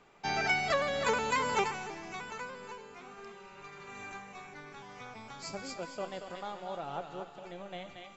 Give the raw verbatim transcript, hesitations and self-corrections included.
सभी भक्तों ने प्रणाम और हाथ जोड़ कर निमने